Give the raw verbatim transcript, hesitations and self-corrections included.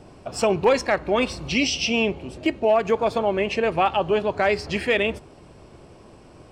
São dois cartões distintos, que pode ocasionalmente levar a dois locais diferentes.